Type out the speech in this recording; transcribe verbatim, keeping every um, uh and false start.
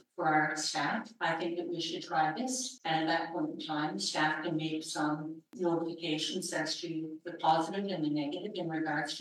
for our staff, I think that we should try this. And at that point in time, staff can make some notifications as to the positive and the negative in regards to